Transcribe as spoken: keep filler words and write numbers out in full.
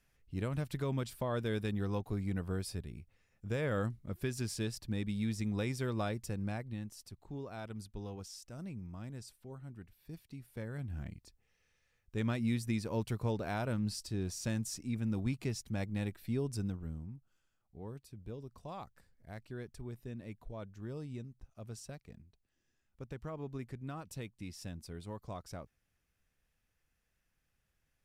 You don't have to go much farther than your local university. There, a physicist may be using laser light and magnets to cool atoms below a stunning minus four hundred fifty Fahrenheit. They might use these ultra-cold atoms to sense even the weakest magnetic fields in the room, or to build a clock accurate to within a quadrillionth of a second. But they probably could not take these sensors or clocks out.